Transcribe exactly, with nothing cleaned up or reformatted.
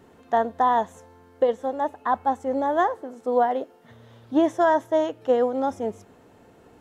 tantas personas apasionadas en su área, y eso hace que uno se inspire